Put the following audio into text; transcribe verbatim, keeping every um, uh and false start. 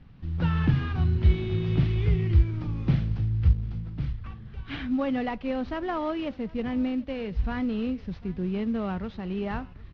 Bueno, la que os habla hoy excepcionalmente es Fanny, sustituyendo a Rosalía,